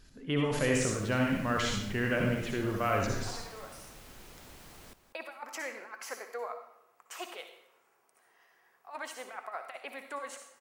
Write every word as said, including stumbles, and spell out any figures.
The evil face of a giant Martian peered at me through the visors. Every opportunity knocks at the door. Take it. Obviously, my brother, every door is